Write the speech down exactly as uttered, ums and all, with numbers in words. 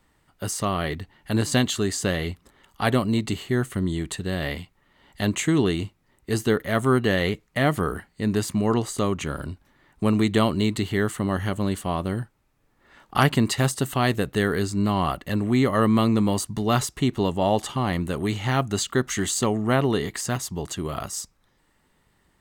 aside and essentially say, I don't need to hear from you today. And truly, is there ever a day, ever in this mortal sojourn, when we don't need to hear from our Heavenly Father? I can testify that there is not, and we are among the most blessed people of all time that we have the Scriptures so readily accessible to us.